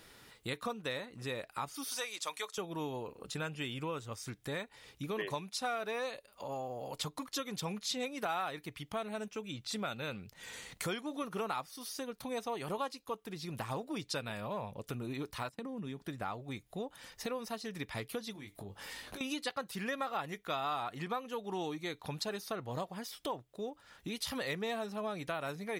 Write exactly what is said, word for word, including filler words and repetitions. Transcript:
예컨대 이제 압수수색이 전격적으로 지난주에 이루어졌을 때 이건 네. 검찰의 어, 적극적인 정치 행위다 이렇게 비판을 하는 쪽이 있지만은 결국은 그런 압수수색을 통해서 여러 가지 것들이 지금 나오고 있잖아요. 어떤 의혹, 다 새로운 의혹들이 나오고 있고 새로운 사실들이 밝혀지고 있고 이게 약간 딜레마가 아닐까. 일방적으로 이게 검찰의 수사를 뭐라고 할 수도 없고 이게 참 애매한 상황이다라는 생각이